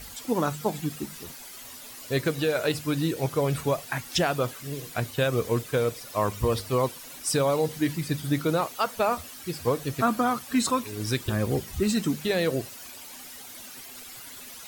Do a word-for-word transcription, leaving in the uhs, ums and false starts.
pour la force du truc. Et comme dit Icebody, encore une fois, à cab à fond, à cab, all cops are bastards. C'est vraiment tous les flics, c'est tous des connards, à part Chris Rock. À part Chris Rock. Euh, Zeke, un héros. Et c'est tout. Qui est un héros.